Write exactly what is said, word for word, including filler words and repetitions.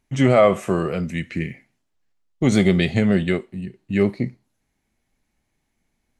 Who'd you have for M V P? Who's it gonna be, him or Yo Yo- Jokic?